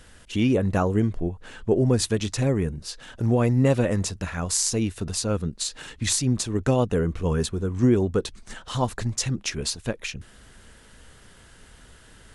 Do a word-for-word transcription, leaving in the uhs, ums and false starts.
Ji and Dalrymple were almost vegetarians, and Wine never entered the house save for the servants, who seemed to regard their employers with a real but half-contemptuous affection.